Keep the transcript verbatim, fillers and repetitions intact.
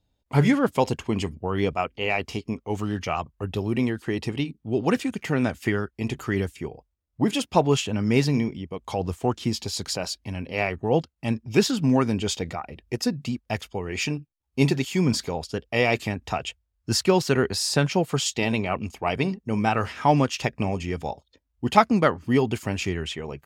Have you ever felt a twinge of worry about A I taking over your job or diluting your creativity? Well, what if you could turn that fear into creative fuel? We've just published an amazing new ebook called The Four Keys to Success in an A I World, and this is more than just a guide. It's a deep exploration into the human skills that A I can't touch, the skills that are essential for standing out and thriving, no matter how much technology evolves. We're talking about real differentiators here, like